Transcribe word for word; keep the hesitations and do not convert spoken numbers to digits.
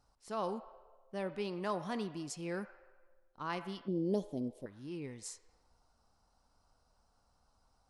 So, there being no honeybees here, I've eaten nothing for years.